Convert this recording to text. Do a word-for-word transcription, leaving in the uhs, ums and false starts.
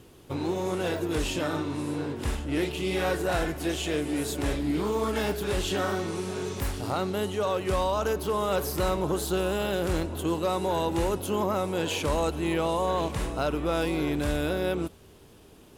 مونت بشم، یکی از ارتش بیست میلیونت بشم. همه جا یار تو هستم حسین، تو غم و تو همه شادی ها اربعینه.